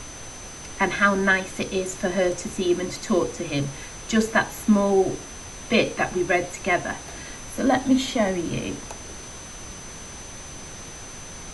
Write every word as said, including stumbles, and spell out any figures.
and how nice it is for her to see him and to talk to him. Just that small bit that we read together. So let me show you.